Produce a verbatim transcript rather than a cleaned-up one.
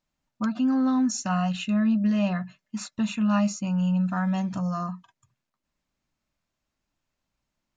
Working alongside Cherie Blair, he specializing in environmental law.